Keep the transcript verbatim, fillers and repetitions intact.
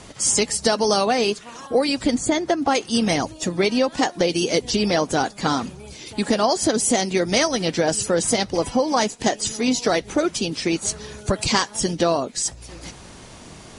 six thousand eight, or you can send them by email to radio pet lady at gmail dot com. You can also send your mailing address for a sample of Whole Life Pets freeze-dried protein treats for cats and dogs.